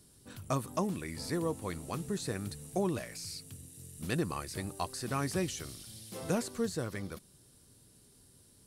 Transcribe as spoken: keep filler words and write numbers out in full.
of only zero point one percent or less, minimizing oxidization, thus preserving the